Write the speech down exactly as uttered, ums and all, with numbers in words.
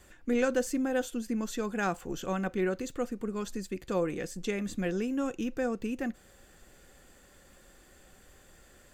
Μιλώντας σήμερα στους δημοσιογράφους, ο αναπληρωτής πρωθυπουργός της Βικτόριας, James Merlino, είπε ότι ήταν